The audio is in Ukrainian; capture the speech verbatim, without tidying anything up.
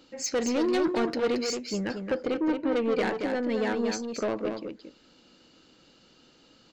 Сверлінням отворів в стінах потрібно перевіряти на наявність проводів.